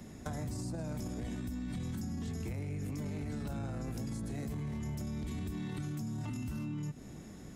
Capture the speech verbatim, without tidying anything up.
My suffering, she gave me love instead.